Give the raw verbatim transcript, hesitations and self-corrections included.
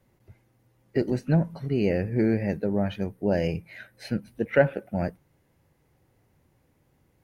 It was not clear who had the right-of-way since the traffic light